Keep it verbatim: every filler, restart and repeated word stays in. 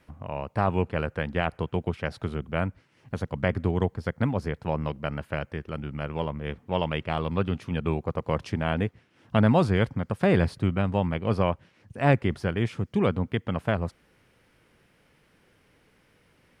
a távol-keleten gyártott okos eszközökben ezek a backdoorok, ezek nem azért vannak benne feltétlenül, mert valami, valamelyik állam nagyon csúnya dolgokat akar csinálni, hanem azért, mert a fejlesztőben van meg az a, az elképzelés, hogy tulajdonképpen a felhasználó